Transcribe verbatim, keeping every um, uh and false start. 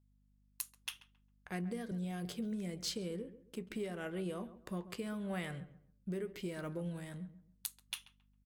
adek nyang ki mia acel ki pyera aryo pok ki angwen bedo pyera bongwen.